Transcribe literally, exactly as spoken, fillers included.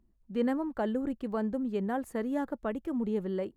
தினமும் கல்லூரிக்கு வந்தும் என்னால் சரியாக படிக்க முடியவில்லை.